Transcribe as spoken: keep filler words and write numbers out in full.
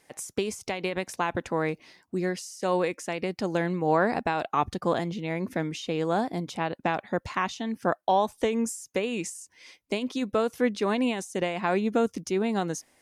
At Space Dynamics Laboratory, we are so excited to learn more about optical engineering from Shayla and chat about her passion for all things space. Thank you both for joining us today. How are you both doing on this?